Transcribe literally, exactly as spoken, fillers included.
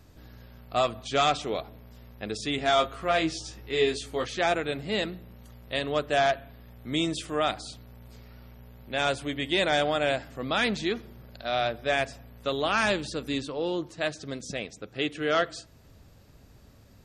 of Joshua, and to see how Christ is foreshadowed in him and what that means for us. Now, as we begin, I want to remind you uh, that the lives of these Old Testament saints, the patriarchs,